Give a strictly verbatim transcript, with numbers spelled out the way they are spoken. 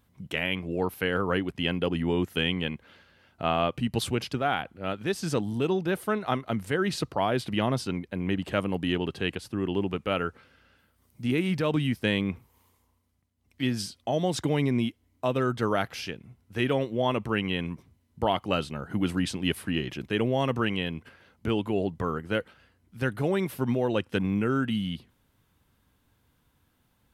gang warfare, right, with the N W O thing, and uh, people switched to that. Uh, this is a little different. I'm I'm very surprised, to be honest, and, and maybe Kevin will be able to take us through it a little bit better. The A E W thing is almost going in the other direction. They don't want to bring in Brock Lesnar, who was recently a free agent. They don't want to bring in Bill Goldberg. They're they're going for more like the nerdy